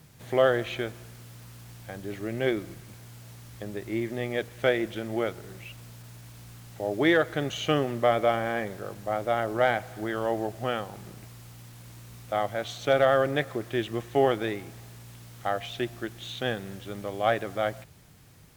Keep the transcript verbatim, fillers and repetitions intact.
flourisheth and is renewed. In the evening it fades and withers. For we are consumed by thy anger, by thy wrath we are overwhelmed. Thou hast set our iniquities before thee, our secret sins in the light of thy